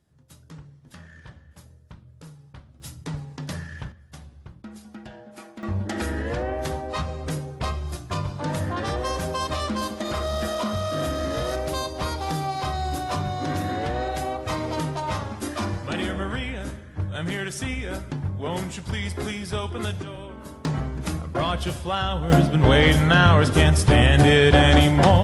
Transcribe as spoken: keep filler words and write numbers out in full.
My dear Maria, I'm here to see you. Won't you please, please open the door? I brought you flowers, been waiting hours, can't stand it anymore.